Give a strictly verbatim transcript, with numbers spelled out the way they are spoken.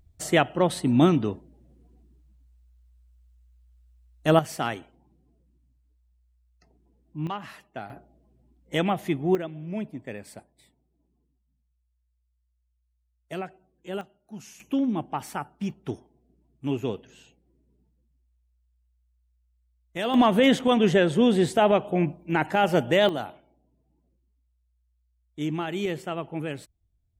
se aproximando, ela sai. Marta é uma figura muito interessante. Ela, ela costuma passar pito nos outros. Ela, uma vez, quando Jesus estava com, na casa dela, e Maria estava conversando